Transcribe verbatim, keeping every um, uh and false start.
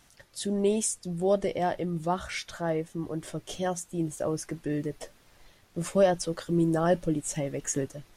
Zunächst wurde er im Wachstreifen und Verkehrsdienst ausgebildet, bevor er zur Kriminalpolizei wechselte.